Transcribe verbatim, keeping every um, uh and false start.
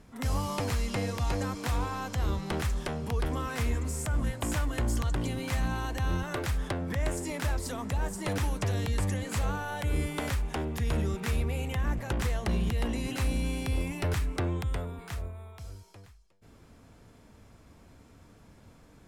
Днем или водопадом, будь моим самым-самым сладким ядом. Без тебя все гаснет, будто искры зари. Ты люби меня, как белые лилии.